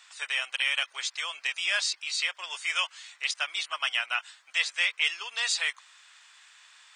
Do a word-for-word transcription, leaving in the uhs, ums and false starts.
de Andrea era cuestión de días y se ha producido esta misma mañana. Desde el lunes... Eh...